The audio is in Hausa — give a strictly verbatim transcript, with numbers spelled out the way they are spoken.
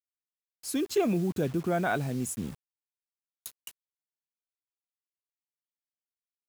Sun ce mu huta duk ranar Alhamis ne.